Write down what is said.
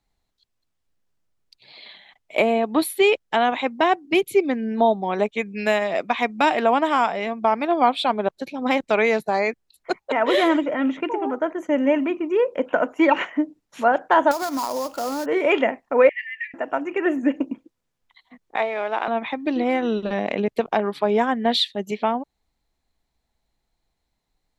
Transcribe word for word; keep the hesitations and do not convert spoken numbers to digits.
آه، بصي انا بحبها ببيتي من ماما، لكن آه، بحبها لو انا ه- يعني بعملها ما بعرفش اعملها، بتطلع معايا طريه ساعات. لا بصي، انا مش انا مشكلتي في البطاطس اللي هي البيتي دي التقطيع. بقطع صوابع معوقه، أنا ايه إيه ده، هو ايه ده؟ انت بتقطعي كده ازاي؟ ايوه، لا انا بحب اللي هي ال- اللي بتبقى الرفيعه الناشفه دي، فاهمه.